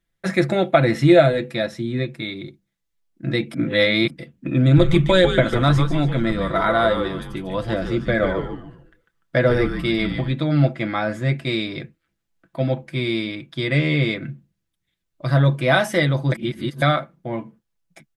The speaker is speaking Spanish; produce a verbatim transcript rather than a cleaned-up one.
Es que es como parecida, de que así, de que, de que de el mismo tipo de persona, así como que medio rara y medio hostigosa y así, pero, pero de que un poquito como que más de que, como que quiere, o sea, lo que hace lo justifica